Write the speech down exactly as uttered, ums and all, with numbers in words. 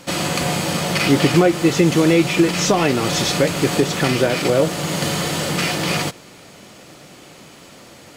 You could make this into an edge-lit sign, I suspect, if this comes out well.